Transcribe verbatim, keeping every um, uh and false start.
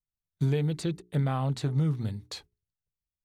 limited amount of movement.